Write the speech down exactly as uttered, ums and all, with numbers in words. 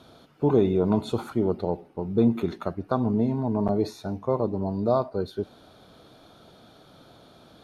Pure io non soffrivo troppo, benché il capitano Nemo non avesse ancora domandato ai suoi